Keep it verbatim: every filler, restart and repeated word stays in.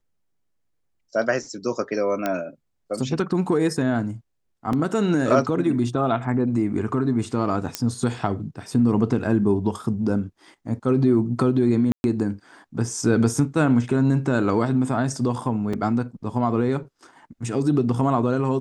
ساعات بحس بدوخه كده وانا بمشي. صحتك تكون كويسة يعني. عامة اه الكارديو تكون. بيشتغل على الحاجات دي، الكارديو بيشتغل على تحسين الصحة وتحسين ضربات القلب وضخ الدم. يعني الكارديو الكارديو جميل جدا. بس بس انت المشكلة ان انت لو واحد مثلا عايز تضخم ويبقى عندك ضخامة عضلية، مش قصدي بالضخامة العضلية اللي هو